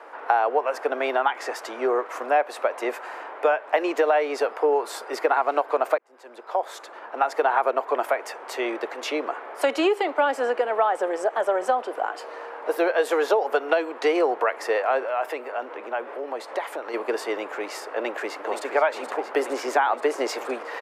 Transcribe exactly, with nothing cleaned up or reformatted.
uh, what that's going to mean on access to Europe from their perspective. But any delays at ports is going to have a knock-on effect in terms of cost, and that's going to have a knock-on effect to the consumer. So do you think prices are going to rise as a result of that? As a, as a result of a no-deal Brexit, I, I think, you know, almost definitely we're going to see an increase, an increase in cost. It could actually put businesses out of business if we